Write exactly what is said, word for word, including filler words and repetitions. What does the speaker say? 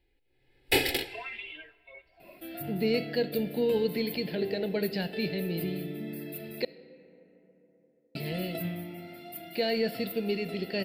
देखकर तुमको दिल की धड़कन बढ़ जाती है मेरी। क्या, क्या यह सिर्फ मेरे दिल का